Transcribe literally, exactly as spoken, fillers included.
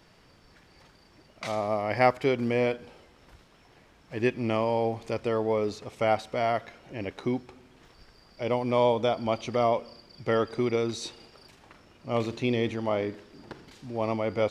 Uh, I have to admit, I didn't know that there was a fastback and a coupe. I don't know that much about Barracudas. When I was a teenager, my one of my best